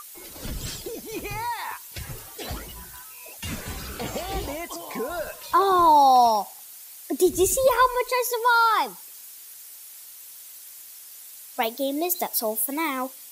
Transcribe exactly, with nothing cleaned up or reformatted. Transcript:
And it's good. Oh, did you see how much I survived? Right, gamers, that's all for now.